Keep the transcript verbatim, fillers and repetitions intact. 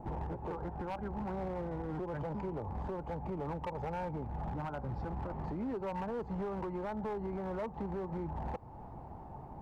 Este, este barrio como es... Súper tranquilo, súper tranquilo, nunca pasa nada aquí. ¿Llama la atención? Pues? Sí, de todas maneras, si yo vengo llegando, llegué en el auto y veo que